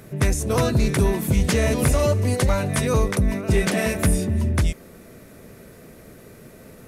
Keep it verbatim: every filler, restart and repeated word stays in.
There's no need to fidget. No big panty, Janet.